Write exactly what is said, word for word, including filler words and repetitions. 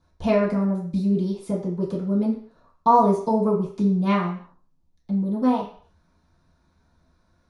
"Paragon of beauty," said the wicked woman, "all is over with thee now," and went away.